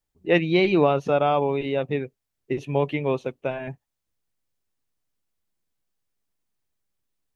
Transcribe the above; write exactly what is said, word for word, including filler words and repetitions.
यार यही हुआ, शराब हो गई या फिर स्मोकिंग हो सकता है।